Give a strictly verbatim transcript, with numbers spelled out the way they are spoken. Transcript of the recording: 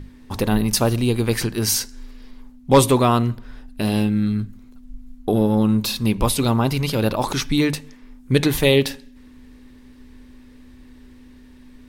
auch der dann in die zweite Liga gewechselt ist, Bozdogan, ähm, und, nee, Bozdogan meinte ich nicht, aber der hat auch gespielt, Mittelfeld,